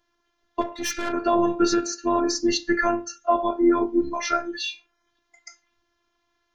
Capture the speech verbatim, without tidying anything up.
Ob die Sperre dauernd besetzt war, ist nicht bekannt, aber eher unwahrscheinlich.